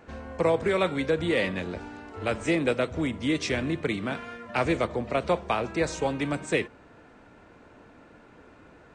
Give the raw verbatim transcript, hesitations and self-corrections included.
proprio alla guida di Enel, l'azienda da cui dieci anni prima aveva comprato appalti a suon di mazzette.